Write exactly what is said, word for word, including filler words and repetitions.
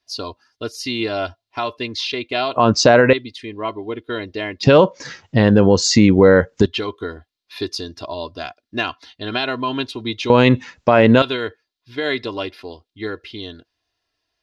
So let's see uh, how things shake out on Saturday between Robert Whitaker and Darren Till, and then we'll see where the Joker fits into all of that. Now, in a matter of moments, we'll be joined by another very delightful European